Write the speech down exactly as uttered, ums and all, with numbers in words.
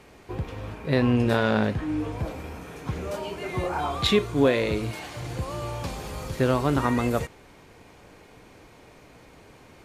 in a cheap way. Pero ako nakamanggap